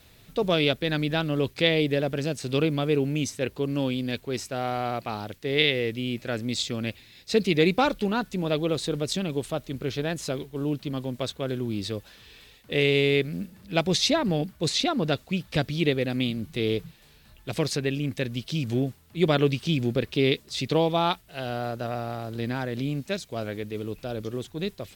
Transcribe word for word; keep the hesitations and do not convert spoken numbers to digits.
Poi appena mi danno l'ok della presenza dovremmo avere un mister con noi in questa parte di trasmissione. Sentite, riparto un attimo da quell'osservazione che ho fatto in precedenza con l'ultima con Pasquale Luiso. Eh, la possiamo, possiamo da qui capire veramente la forza dell'Inter di Chivu? Io parlo di Chivu perché si trova uh, ad allenare l'Inter, squadra che deve lottare per lo scudetto,